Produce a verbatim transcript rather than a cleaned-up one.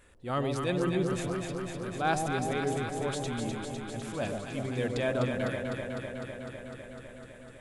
The armies then renewed the fight. At last the invaders were forced to yield and fled, leaving their dead unburied.